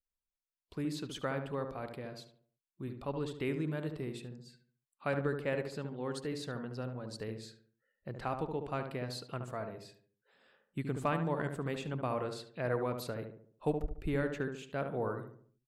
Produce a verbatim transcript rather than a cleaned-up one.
Please subscribe to our podcast. We publish daily meditations, Heidelberg Catechism Lord's Day sermons on Wednesdays, and topical podcasts on Fridays. You can find more information about us at our website, hope p r church dot org,